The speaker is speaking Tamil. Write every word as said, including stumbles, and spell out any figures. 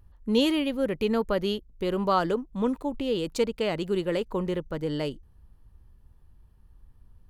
நீரிழிவு ரெட்டினோபதி பெரும்பாலும் முன்கூட்டிய எச்சரிக்கை அறிகுறிகளைக் கொண்டிருப்பதில்லை.